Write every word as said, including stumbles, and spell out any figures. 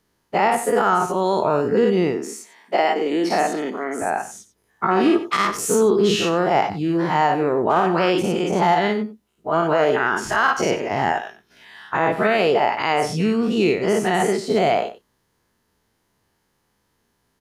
That's the gospel or the good news that the New Testament brings us. Are you absolutely sure that you have your one-way ticket to heaven? One-way non-stop ticket to heaven. I pray that as you hear this message today,